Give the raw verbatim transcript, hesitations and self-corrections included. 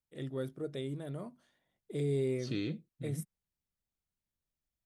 el huevo es proteína, ¿no? Eh, Sí. Ujú.